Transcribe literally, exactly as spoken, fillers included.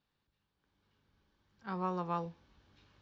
овал овал